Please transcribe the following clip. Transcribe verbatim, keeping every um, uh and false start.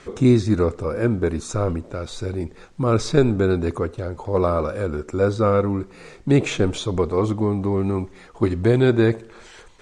kézirata emberi számítás szerint már Szent Benedek atyánk halála előtt lezárul, mégsem szabad azt gondolnunk, hogy Benedek